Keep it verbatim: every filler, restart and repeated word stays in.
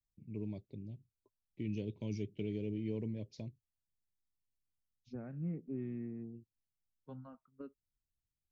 durum hakkında? Güncel konjektüre göre bir yorum yapsan. Yani e, konu hakkında